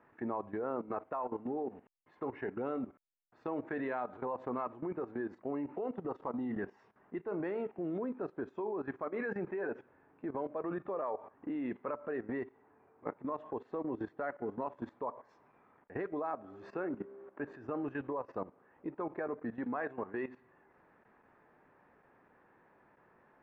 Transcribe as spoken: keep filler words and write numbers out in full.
final de ano, Natal, Ano Novo, estão chegando. São feriados relacionados muitas vezes com o encontro das famílias e também com muitas pessoas e famílias inteiras que vão para o litoral. E para prever, para que nós possamos estar com os nossos estoques regulados de sangue, precisamos de doação. Então quero pedir mais uma vez